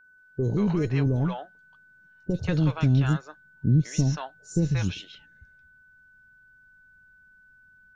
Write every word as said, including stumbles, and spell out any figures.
Rue des Roulants, quatre-vingt-quinze, huit cents, Cergy.